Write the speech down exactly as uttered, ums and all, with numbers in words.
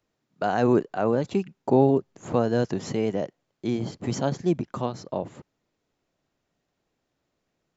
but I would I would actually go further to say that it is precisely because of